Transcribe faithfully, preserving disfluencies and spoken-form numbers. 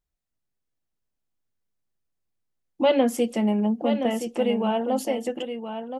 Bueno, sí, teniendo en cuenta Bueno, eso, sí, pero teniendo en igual, no cuenta sé, yo eso, creo pero igual no